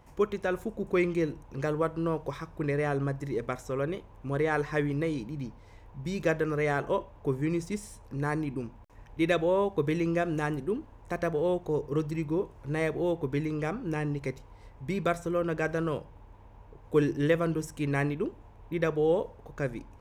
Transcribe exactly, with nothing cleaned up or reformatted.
pottital fukku koyngel ngal wadno ko hakkunde Real Madrid e Barcelone mo Real hawi nayi ɗiɗi bi gaddan Real o ko Vinicius nanni ɗum, ɗiɗaɓo o ko Bellingham nanni ɗum, tataɓo o ko Rodrigo, nayaɓo o ko Bellingham nanni kadi. Bi Barcelona gaddano ko Lewandowski nanni ɗum, ɗiɗaɓo o ko Xavi.